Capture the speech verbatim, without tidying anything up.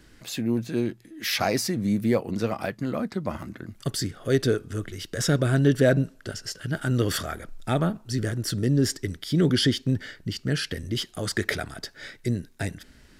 Absolute Scheiße, wie wir unsere alten Leute behandeln. Ob sie heute wirklich besser behandelt werden, das ist eine andere Frage. Aber sie werden zumindest in Kinogeschichten nicht mehr ständig ausgeklammert. In Ein